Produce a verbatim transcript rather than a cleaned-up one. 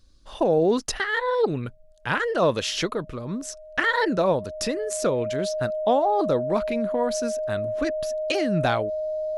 whole town, and all the sugar plums, and all the tin soldiers, and all the rocking horses and whips in the